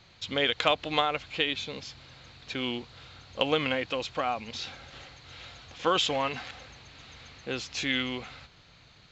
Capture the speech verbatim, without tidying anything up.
Just made a couple modifications to eliminate those problems. The first one is to